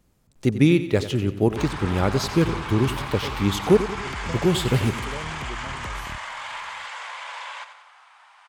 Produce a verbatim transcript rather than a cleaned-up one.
طبی ٹیسٹ رپورٹ کس بنیادس پٮ۪ٹھ درست تشخیص کوٚر، بہٕ گوس رٔہِتھ۔